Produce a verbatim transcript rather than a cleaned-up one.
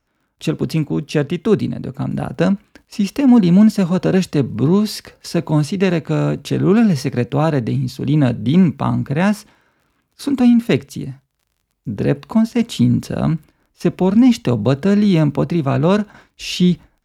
cel puțin cu certitudine deocamdată, sistemul imun se hotărăște brusc să considere că celulele secretoare de insulină din pancreas sunt o infecție. Drept consecință, se pornește o bătălie împotriva lor și